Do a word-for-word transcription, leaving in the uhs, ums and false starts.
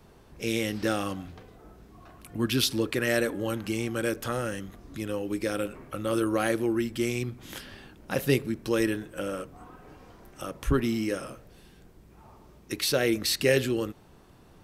And um, we're just looking at it one game at a time. You know, we got a, another rivalry game. I think we played an, uh, a pretty uh, exciting schedule. And